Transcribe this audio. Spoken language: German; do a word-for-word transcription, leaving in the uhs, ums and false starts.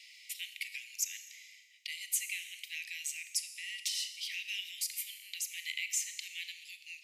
fremdgegangen sein. Der hitzige Handwerker sagt zur Bild, ich habe herausgefunden, dass meine Ex hinter meinem Rücken